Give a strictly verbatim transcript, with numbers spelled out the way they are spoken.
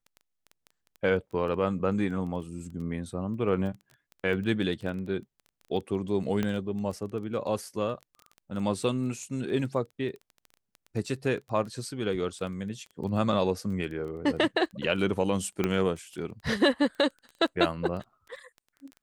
Evet, bu arada ben ben de inanılmaz düzgün bir insanımdır. Hani evde bile kendi oturduğum, oyun oynadığım masada bile asla hani masanın üstünde en ufak bir peçete parçası bile görsem ben hiç onu hemen alasım geliyor böyle. Hani yerleri falan süpürmeye başlıyorum bir anda.